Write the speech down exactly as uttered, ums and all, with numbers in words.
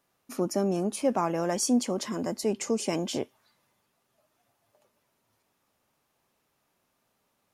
府则明确保留了新球场的最初选址。